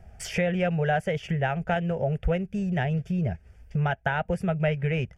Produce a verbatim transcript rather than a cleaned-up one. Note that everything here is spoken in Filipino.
Australia mula sa Sri Lanka noong twenty nineteen matapos mag-migrate